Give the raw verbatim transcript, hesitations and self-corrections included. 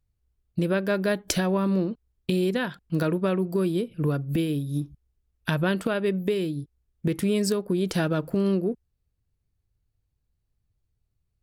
ne bagagatta wamu era nga luba lugoye lwa bbeeyi. Abantu ab'ebbeeyi be tuyinza okuyita abakungu